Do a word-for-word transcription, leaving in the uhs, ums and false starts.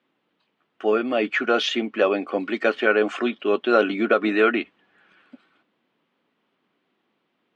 Poema itxura sinple hauen konplikazioaren fruitu ote da lilurabide hori?